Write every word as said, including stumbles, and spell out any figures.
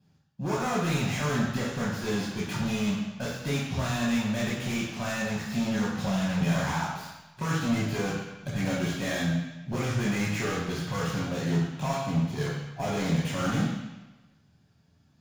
What are the inherent differences between estate planning, Medicaid planning, senior planning, yeah. perhaps? First, you need to, I think, understand what is the nature of this person that you're talking to. Are they an attorney?